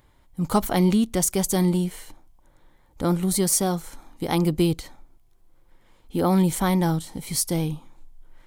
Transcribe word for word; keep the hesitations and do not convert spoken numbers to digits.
Im Kopf ein Lied, das gestern lief. Don't lose yourself, wie ein Gebet. You only find out if you stay.